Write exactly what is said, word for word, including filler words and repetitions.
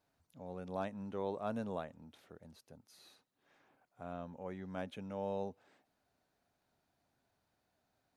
all enlightened, all unenlightened, for instance. Um, or you imagine all